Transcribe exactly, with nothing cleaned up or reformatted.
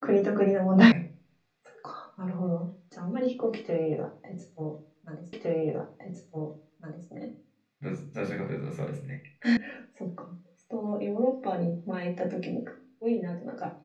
国と国の問題。そっか、なるほど。じゃあ、あんまり飛行機というよりは鉄道なんです。というよりは鉄道なんですね。どどちらかというとそうですね。そっか。そのヨーロッパに前行った時にかっこいいなとなんか